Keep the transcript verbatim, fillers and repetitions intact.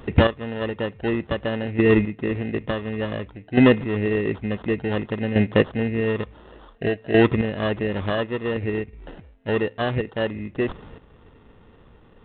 department वालों का कोई पता नहीं है, एजुकेशन डिपार्टमेंट या हुकूमत जो है इस मसले को हल करने में इंटरेस्ट नहीं है और वो कोर्ट में आगे हाजिर रहे और आखिरकार